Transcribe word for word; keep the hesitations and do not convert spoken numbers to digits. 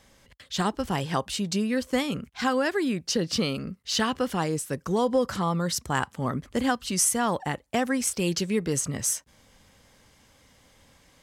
Shopify helps you do your thing, however you cha-ching. Shopify is the global commerce platform that helps you sell at every stage of your business.